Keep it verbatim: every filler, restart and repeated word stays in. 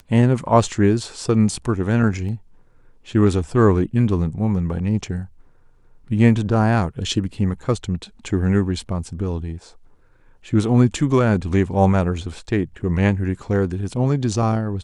Anne of Austria's sudden spurt of energy, she was a thoroughly indolent woman by nature, began to die out as she became accustomed to her new responsibilities. She was only too glad to leave all matters of state to a man who declared that his only desire was